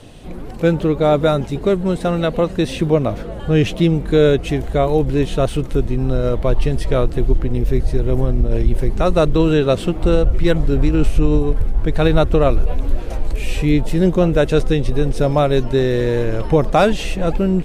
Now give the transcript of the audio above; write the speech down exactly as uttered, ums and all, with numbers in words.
Pentru că avea anticorpi nu înseamnă neapărat că este și bolnav. Noi știm că circa optzeci la sută din pacienții care au trecut prin infecție rămân infectați, dar douăzeci la sută pierd virusul pe cale naturală. Și ținând cont de această incidență mare de portaj, atunci